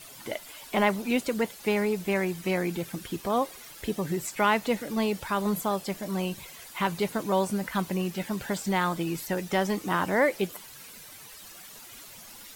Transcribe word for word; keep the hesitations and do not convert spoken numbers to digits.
And I've used it with very, very, very different people, people who strive differently, problem solve differently, have different roles in the company, different personalities. So it doesn't matter. It's